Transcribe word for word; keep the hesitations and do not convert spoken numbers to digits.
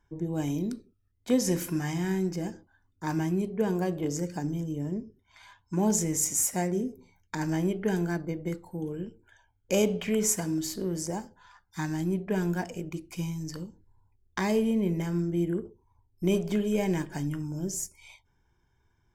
Bobi Wine, Joseph Mayanja amanyiddwa nga Jose Chameleone, Moses Sali amanyiddwa nga Bebe Cool, Edrisa Musuuza amanyiddwa nga Eddie Kenzo, Irene Namubiru ne Juliana Kanyomozi